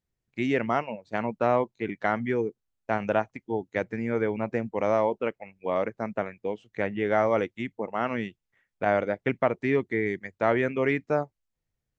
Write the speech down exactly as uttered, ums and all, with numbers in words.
Y hermano, se ha notado que el cambio tan drástico que ha tenido de una temporada a otra con jugadores tan talentosos que han llegado al equipo, hermano. Y la verdad es que el partido que me estaba viendo ahorita